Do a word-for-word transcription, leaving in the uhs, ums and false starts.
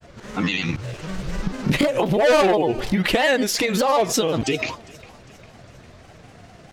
I mean... Whoa! You can! This game's awesome! Dick.